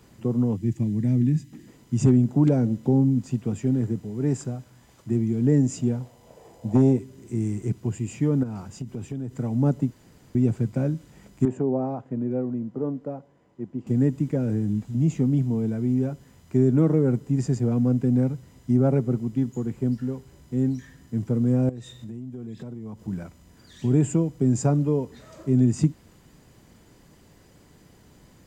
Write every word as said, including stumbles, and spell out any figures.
entornos desfavorables y se vinculan con situaciones de pobreza, de violencia, de eh, exposición a situaciones traumáticas vía fetal, que eso va a generar una impronta epigenética desde el inicio mismo de la vida, que de no revertirse se va a mantener y va a repercutir, por ejemplo, en enfermedades de índole cardiovascular. Por eso, pensando en el ciclo